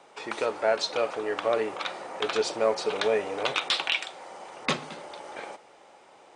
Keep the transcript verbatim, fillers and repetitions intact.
If you've got bad stuff in your body, it just melts it away, you know?